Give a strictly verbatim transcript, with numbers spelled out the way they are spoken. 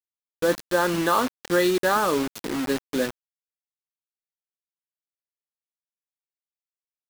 but I'm not grayed out in this list.